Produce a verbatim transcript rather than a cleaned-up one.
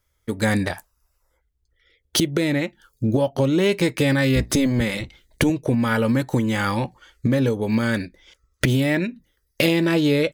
Uganda. Ki bene gwoko lee keken aye timme tung kumalo me kunyao me lobo man pien en aye